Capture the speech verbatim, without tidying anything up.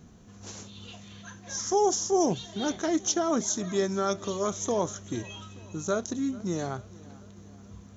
фу фу накачал себе на кроссовки за три дня